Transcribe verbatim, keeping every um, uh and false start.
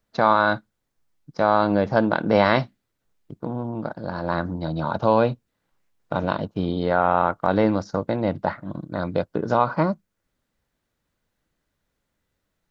cho cho người thân bạn bè ấy, thì cũng gọi là làm nhỏ nhỏ thôi. Còn lại thì ờ, có lên một số cái nền tảng làm việc tự do khác.